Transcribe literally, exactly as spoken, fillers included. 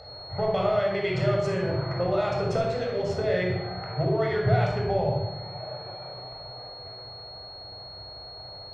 From behind, Mimi Johnson, the last to touch it, it will stay Warrior basketball.